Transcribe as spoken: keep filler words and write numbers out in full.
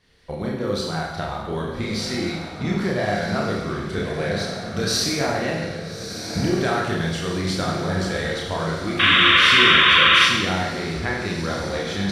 A Windows laptop or P C, you could add another group to the list, the C I A. New documents released on Wednesday as part of WikiLeaks series of C I A hacking revelations